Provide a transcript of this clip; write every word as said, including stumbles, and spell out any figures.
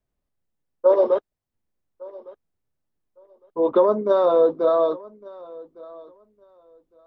لا لا. وكمان آه، ده